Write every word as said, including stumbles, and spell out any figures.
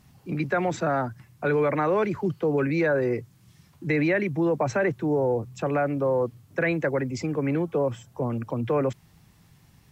invitamos a, al gobernador y justo volvía de, de Vial y pudo pasar, estuvo charlando treinta, cuarenta y cinco minutos con, con todos los